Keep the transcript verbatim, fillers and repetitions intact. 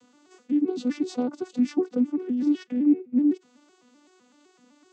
Wie man so schön sagt, auf den Schultern von Riesen stehen, nämlich